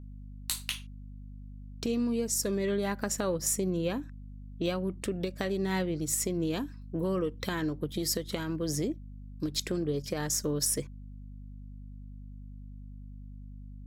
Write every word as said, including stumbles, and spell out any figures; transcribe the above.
Ttiimu y'essomero lya Kasawo Senior yawuttudde Kalinaabiri Senior ggoolo ttaano ku kiiso kya mbuzi mu kitundu ekyasoose.